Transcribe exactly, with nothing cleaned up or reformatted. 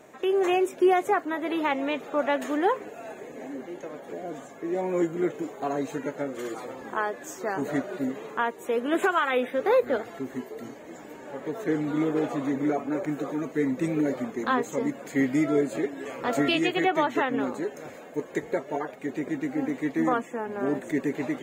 Starting range কি আছে আপনাদের এই হ্যান্ডমেড প্রোডাক্ট গুলো? যেমন ওইগুলো আড়াইশো টাকা রয়েছে। আচ্ছা আচ্ছা, এগুলো সব আড়াইশো তাই তো? Two fifty. ফটো ফ্রেম গুলো রয়েছে যেগুলো আপনার কিন্তু কোনো পেন্টিং নয়, কিন্তু সবই থ্রি ডি রয়েছে। কেটে কেটে বসানো আছে, প্রত্যেকটা পার্ট কেটে কেটে কেটে কেটে বোর্ড কেটে কেটে